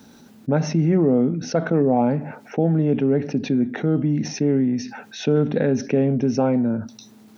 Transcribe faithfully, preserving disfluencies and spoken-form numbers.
Masahiro Sakurai, formerly a director to the Kirby series, served as game designer.